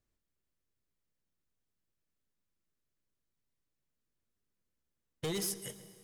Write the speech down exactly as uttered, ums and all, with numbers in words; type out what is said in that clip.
Eles,